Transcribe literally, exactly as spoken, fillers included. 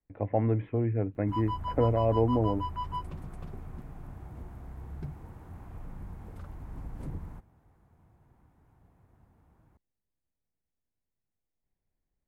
Kafamda bir soru işareti. Sanki bu kadar ağır olmamalı.